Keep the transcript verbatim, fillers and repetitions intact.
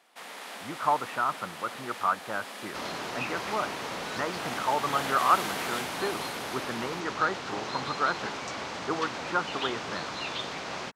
You call the shots on what's in your podcast, too. And guess what? Now you can call them on your auto insurance, too, with the Name Your Price tool from Progressive. It works just the way it sounds.